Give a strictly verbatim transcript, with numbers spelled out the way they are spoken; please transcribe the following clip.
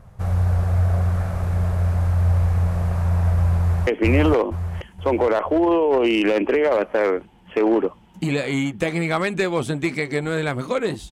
Definirlo, son corajudos y la entrega va a estar seguro. ¿Y, la, y técnicamente vos sentís que, que no es de las mejores?